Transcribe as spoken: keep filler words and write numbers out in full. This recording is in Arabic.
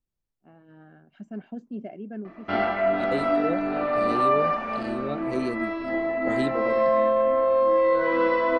آه حسن حسني تقريبا، وفي فيلم ايوه ايوه ايوه، هي دي رهيبه برضه.